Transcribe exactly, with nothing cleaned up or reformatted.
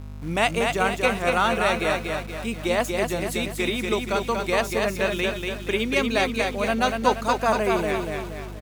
ਮੈਂ ਇਹ ਜਾਣ ਕੇ ਹੈਰਾਨ ਰਹਿ ਗਿਆ ਕਿ ਗੈਸ ਏਜੰਸੀ ਗਰੀਬ ਲੋਕਾਂ ਤੋਂ ਗੈਸ ਸਿਲੰਡਰ ਲਈ ਪ੍ਰੀਮੀਅਮ ਲੈ ਕੇ ਉਹਨਾਂ ਨਾਲ ਧੋਖਾ ਕਰ ਰਹੀ ਹੈ।